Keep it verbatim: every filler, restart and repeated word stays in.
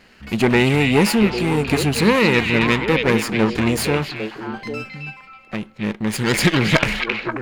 Y yo le dije, ¿y eso qué, qué sucede? Realmente pues lo utilizo... Ay, me, me suena el celular.